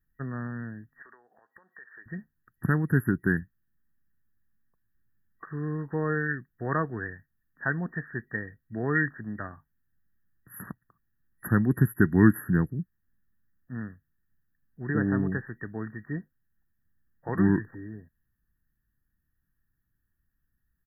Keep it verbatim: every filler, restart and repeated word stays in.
그러면 주로 어떤 때 쓰지? 잘못했을 때. 그걸 뭐라고 해? 잘못했을 때 뭘 준다? 잘못했을 때 뭘 주냐고? 응. 우리가 오. 잘못했을 때 뭘 주지? 벌을 뭘... 주지.